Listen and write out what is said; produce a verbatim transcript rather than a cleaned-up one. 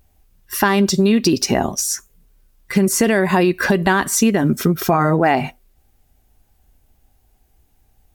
Find new details. Consider how you could not see them from far away.